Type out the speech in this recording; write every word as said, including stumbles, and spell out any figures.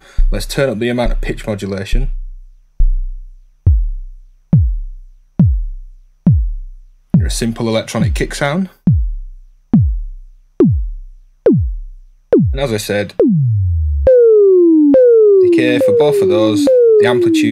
Let's turn up the amount of pitch modulation. A simple electronic kick sound. And as I said, decay for both of those, the amplitude